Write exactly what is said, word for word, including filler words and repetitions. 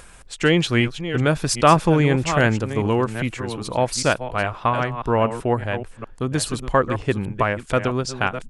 Strangely, the Mephistophelian trend of the lower features was offset by a high, broad forehead, though this was partly hidden by a featherless hat.